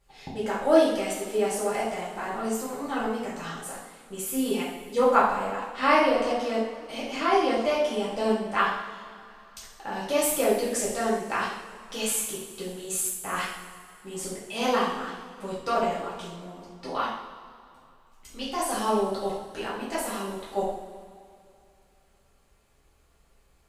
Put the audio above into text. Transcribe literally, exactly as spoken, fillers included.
mikä oikeasti vie sua eteenpäin, oli sun unelma mikä tahansa, niin siihen joka päivä häiriötekijätöntä, keskeytyksetöntä keskittymistä, niin sun elämä voi todellakin muuttua. Mitä sä haluat oppia? Mitä sä haluat oppia?